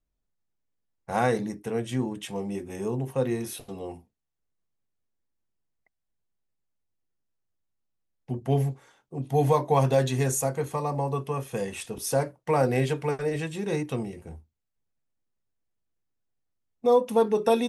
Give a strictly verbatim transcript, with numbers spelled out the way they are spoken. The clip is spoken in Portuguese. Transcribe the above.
Ai, litrão de última, amiga. Eu não faria isso, não. O povo, o povo acordar de ressaca e falar mal da tua festa. Você planeja, planeja direito, amiga. Não, tu vai botar